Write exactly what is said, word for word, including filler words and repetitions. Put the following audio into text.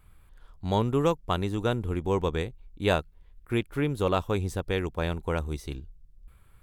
মণ্ডোৰক পানী যোগান ধৰিবৰ বাবে ইয়াক কৃত্ৰিম জলাশয় হিচাপে ৰূপায়ন কৰা হৈছিল।